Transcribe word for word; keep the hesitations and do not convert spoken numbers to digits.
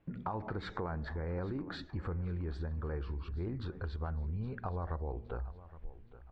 Altres clans gaèlics i famílies d'anglesos vells es van unir a la revolta.